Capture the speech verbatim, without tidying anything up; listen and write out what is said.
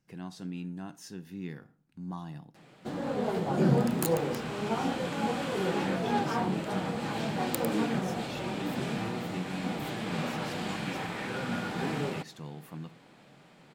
can also mean not severe, mild. They stole from the